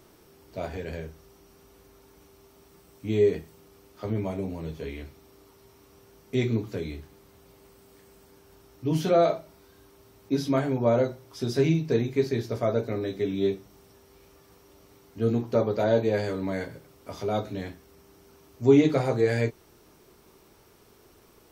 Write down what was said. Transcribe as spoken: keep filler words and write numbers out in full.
ताहिर है, ये हमें मालूम होना चाहिए। एक नुक्ता ये। दूसरा, इस माह मुबारक से सही तरीके से इस्तिफादा करने के लिए जो नुक्ता बताया गया है उलमाए अखलाक ने, वो ये कहा गया है